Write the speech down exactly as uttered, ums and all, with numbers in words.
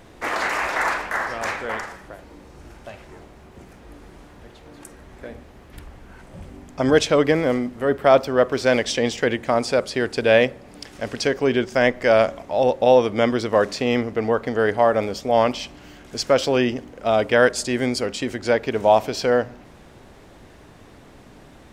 Well, great. Right. Thank you. Okay. I'm Rich Hogan. I'm very proud to represent Exchange Traded Concepts here today, and particularly to thank uh, all, all of the members of our team who've been working very hard on this launch, especially uh, Garrett Stevens, our Chief Executive Officer,